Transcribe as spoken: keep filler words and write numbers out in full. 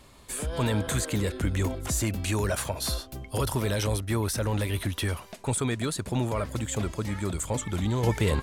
On aime tout ce qu'il y a de plus bio. C'est bio la France. Retrouvez l'agence bio au Salon de l'Agriculture. Consommer bio, c'est promouvoir la production de produits bio de France ou de l'Union européenne.